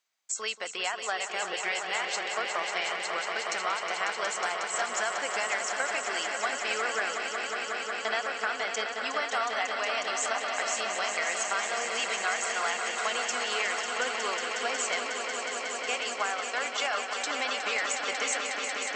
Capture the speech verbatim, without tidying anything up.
Sleep at the Atletico Madrid match and football fans were quick to mock the hapless lad. Sums up the Gunners perfectly, one viewer wrote. Another commented, you went all that way and you slept. Arsene Wenger is finally leaving Arsenal after twenty-two years, but will replace him. Getty, while a third joke, too many beers, the disappointment.